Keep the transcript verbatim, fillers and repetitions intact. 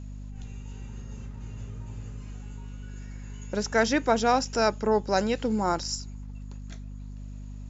расскажи пожалуйста про планету марс.